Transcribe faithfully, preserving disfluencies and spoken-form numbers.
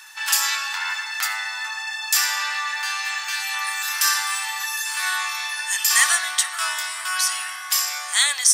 I never meant to cause you any